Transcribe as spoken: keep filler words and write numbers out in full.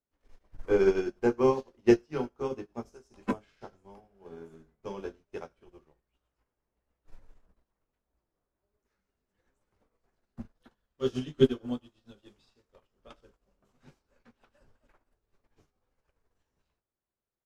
Euh, D'abord, y a-t-il encore des princesses et des princes charmants euh, dans la littérature d'aujourd'hui? Moi, je lis que des romans du dix-neuvième siècle, alors je ne peux pas très